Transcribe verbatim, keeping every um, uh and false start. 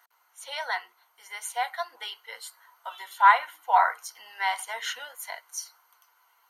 Salem is the second deepest of the five forts in Massachusetts.